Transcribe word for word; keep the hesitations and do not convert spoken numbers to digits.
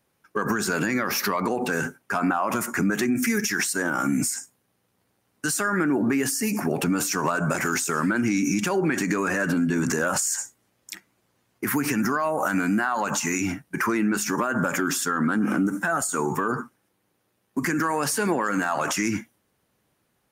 representing our struggle to come out of committing future sins. The sermon will be a sequel to Mister Ledbetter's sermon. He, he told me to go ahead and do this. If we can draw an analogy between Mister Ledbetter's sermon and the Passover, we can draw a similar analogy